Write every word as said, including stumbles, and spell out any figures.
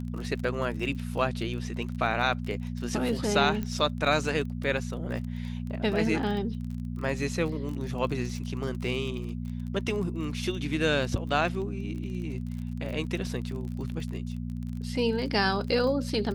quando você pega uma gripe forte aí, você tem que parar, porque se você pois forçar, é. só traz a recuperação, né? É, é mas verdade. E, mas esse é um dos hobbies assim, que mantém, mantém um, um estilo de vida saudável e, e é interessante, eu curto bastante. Sim, legal. Eu, sim, também